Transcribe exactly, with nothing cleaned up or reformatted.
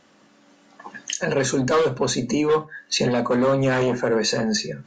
El resultado es positivo si en la colonia hay efervescencia.